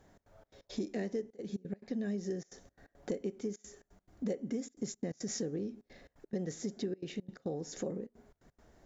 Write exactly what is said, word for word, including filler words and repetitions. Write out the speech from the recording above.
He added that he recognizes that it is that this is necessary when the situation calls for it.